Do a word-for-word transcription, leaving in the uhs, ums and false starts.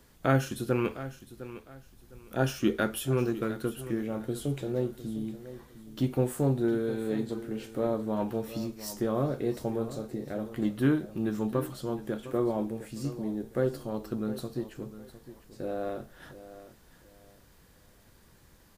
Ah, je suis totalement, ah, je suis totalement, ah, je suis totalement, ah, je suis absolument d'accord avec toi parce que j'ai l'impression qu'il y en a qui, qui confondent, euh, exemple, je sais pas, avoir un bon physique, et cetera et être en bonne santé. Alors que les deux ne vont pas forcément de pair. Tu peux avoir un bon physique mais ne pas être en très bonne santé, tu vois. Ça,